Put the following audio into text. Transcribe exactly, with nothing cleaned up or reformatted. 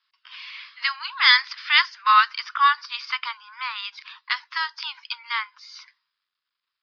The women's first bout is currently second in merit and thirteenth in length.